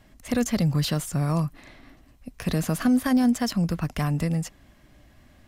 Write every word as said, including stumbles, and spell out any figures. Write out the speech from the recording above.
새로 차린 곳이었어요. 그래서 삼, 사 년 차 정도밖에 안 되는